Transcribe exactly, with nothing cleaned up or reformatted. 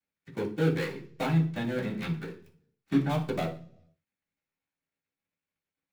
Survey, Science Center in English. To talk about